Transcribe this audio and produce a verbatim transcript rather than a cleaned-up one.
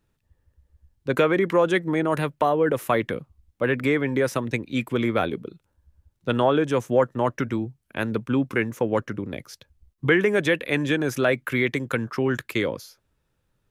The Kaveri project may not have powered a fighter, but it gave India something equally valuable: the knowledge of what not to do and the blueprint for what to do next. Building a jet engine is like creating controlled chaos.